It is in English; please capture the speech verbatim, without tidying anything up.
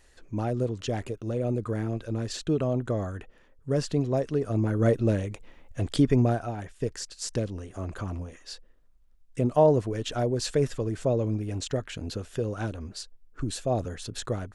My little jacket lay on the ground, and I stood on guard, resting lightly on my right leg and keeping my eye fixed steadily on Conway's. In all of which I was faithfully following the instructions of Phil Adams, whose father subscribed